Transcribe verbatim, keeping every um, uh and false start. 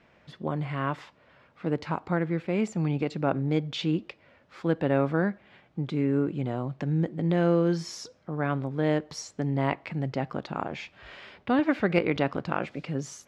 Just one half for the top part of your face, and when you get to about mid-cheek, flip it over and do, you know, the, the nose, around the lips, the neck, and the décolletage. Don't ever forget your décolletage, because